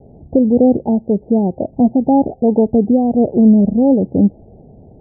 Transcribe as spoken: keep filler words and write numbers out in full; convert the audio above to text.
tulburări asociate. Așadar, logopedia are un rol esențial